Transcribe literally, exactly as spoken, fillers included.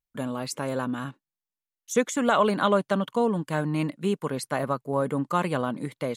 uudenlaista elämää. Syksyllä olin aloittanut koulunkäynnin Viipurista evakuoidun Karjalan yhteisön